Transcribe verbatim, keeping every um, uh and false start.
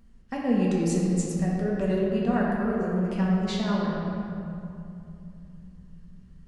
I know you do, said Missus Pepper, but it'll be dark early on account of the shower.